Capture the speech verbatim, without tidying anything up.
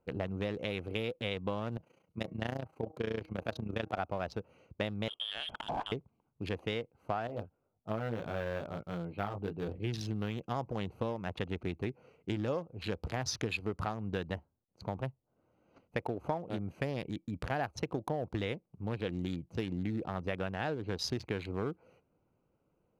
la nouvelle est vraie, est bonne. Maintenant, il faut que je me fasse une nouvelle par rapport à ça. Ben, maintenant, je fais faire un, euh, un, un genre de, de résumé en point de forme à ChatGPT. Et là, je prends ce que je veux prendre dedans. Tu comprends? Fait qu'au fond, il me fait, il, il prend l'article au complet. Moi, je l'ai lu en diagonale. Je sais ce que je veux.